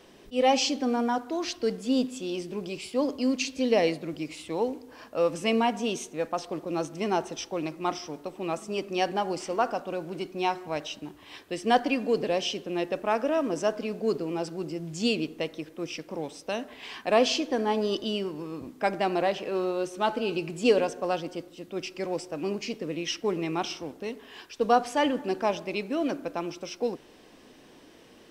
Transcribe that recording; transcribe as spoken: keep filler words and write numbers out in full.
И рассчитано на то, что дети из других сел и учителя из других сел, взаимодействие, поскольку у нас двенадцать школьных маршрутов, у нас нет ни одного села, которое будет не охвачено. То есть на три года рассчитана эта программа, за три года у нас будет девять таких точек роста. Рассчитаны они, и когда мы смотрели, где расположить эти точки роста, мы учитывали и школьные маршруты, чтобы абсолютно каждый ребенок, потому что школа